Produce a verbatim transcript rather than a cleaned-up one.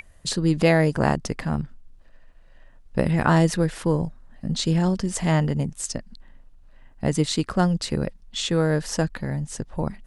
She'll be very glad to come." But her eyes were full, and she held his hand an instant, as if she clung to it, sure of succor and support.